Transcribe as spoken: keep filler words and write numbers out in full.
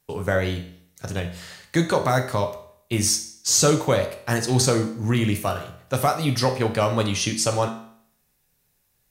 sort of very, I don't know, Good Cop, Bad Cop is so quick and it's also really funny. The fact that you drop your gun when you shoot someone